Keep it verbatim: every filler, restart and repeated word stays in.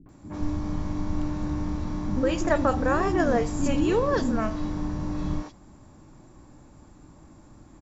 Быстро поправилась? Серьезно?